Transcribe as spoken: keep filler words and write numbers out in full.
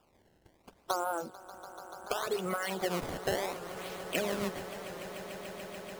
uh, body, mind, and soul. And